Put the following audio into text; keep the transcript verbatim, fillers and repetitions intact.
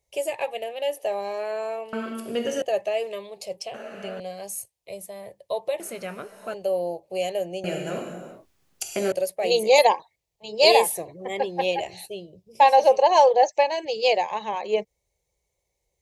Que esa apenas me la estaba mm, viendo, se trata de una muchacha, de unas, esa, au pair se llama, cuando cuidan a los niños, ¿no? En otros países. Niñera, niñera. Eso, una niñera, sí. Para nosotras a duras penas niñera, ajá. Y